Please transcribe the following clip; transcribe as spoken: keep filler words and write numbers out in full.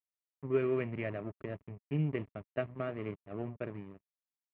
Luego vendría la búsqueda sin fin del fantasma del eslabón perdido.